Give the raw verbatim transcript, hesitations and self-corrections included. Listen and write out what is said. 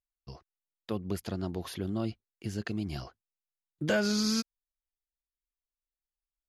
Тот быстро набух слюной и закаменел. «Да ж...»